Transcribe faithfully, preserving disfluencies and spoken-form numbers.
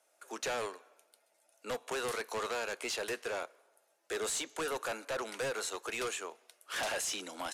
escucharlo. No puedo recordar aquella letra, pero sí puedo cantar un verso criollo, así nomás.